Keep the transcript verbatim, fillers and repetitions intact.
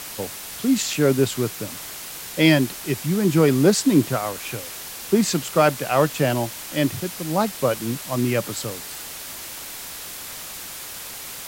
please share this with them. And if you enjoy listening to our show, please subscribe to our channel and hit the like button on the episodes.